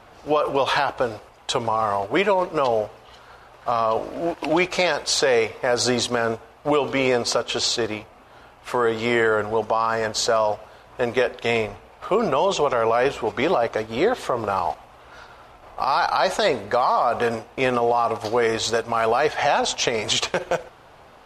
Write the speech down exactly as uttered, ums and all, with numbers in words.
what will happen tomorrow. We don't know. Uh, we can't say, as these men, we'll be in such a city for a year and we'll buy and sell and get gain. Who knows what our lives will be like a year from now? I, I thank God in, in a lot of ways that my life has changed.